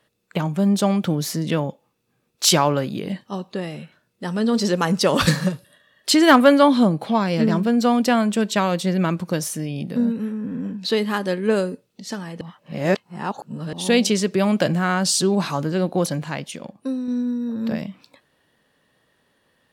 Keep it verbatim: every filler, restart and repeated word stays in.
两分钟吐司就焦了耶。哦，对，两分钟其实蛮久的。其实两分钟很快耶，两、嗯、分钟这样就焦了，其实蛮不可思议的。嗯嗯嗯，所以它的热上来的，欸、所以其实不用等它食物好的这个过程太久。嗯，对。